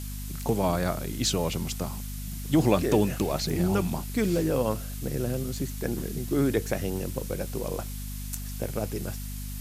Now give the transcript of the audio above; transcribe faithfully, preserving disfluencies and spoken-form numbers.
kovaa ja isoa semmoista juhlan tuntua siihen no, hommaan. Kyllä joo. Meillähän on sitten niin kuin yhdeksän hengen popeda tuolla sitten ratinasta